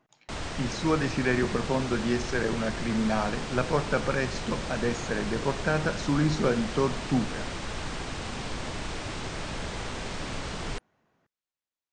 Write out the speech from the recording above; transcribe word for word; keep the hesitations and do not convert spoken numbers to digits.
Il suo desiderio profondo di essere una criminale la porta presto ad essere deportata sull'isola di Tortuga.